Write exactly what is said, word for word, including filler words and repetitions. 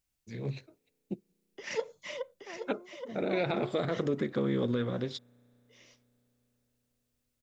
يقول انا هاخ- هاخده تيك أواي والله معلش.